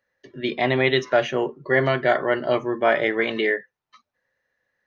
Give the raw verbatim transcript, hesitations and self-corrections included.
The animated special, Grandma Got Run Over by a Reindeer!